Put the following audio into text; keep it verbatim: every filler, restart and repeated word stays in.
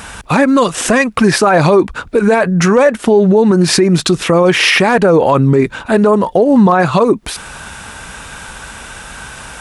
I am not thankless, I hope, but that dreadful woman seems to throw a shadow on me and on all my hopes.